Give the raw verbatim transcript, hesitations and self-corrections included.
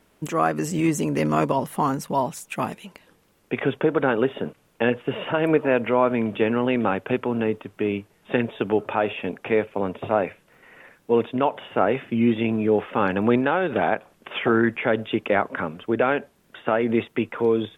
Drivers using their mobile phones whilst driving. Because people don't listen. And it's the same with our driving generally, mate. People need to be sensible, patient, careful and safe. Well, it's not safe using your phone. And we know that through tragic outcomes. We don't say this because